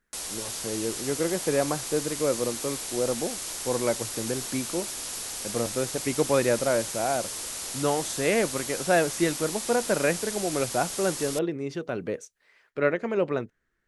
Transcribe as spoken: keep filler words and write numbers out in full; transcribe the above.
No sé, yo, yo creo que sería más tétrico de pronto el cuervo por la cuestión del pico. De pronto ese pico podría atravesar. No sé, porque, o sea, si el cuervo fuera terrestre como me lo estabas planteando al inicio, tal vez. Pero ahora que me lo planteas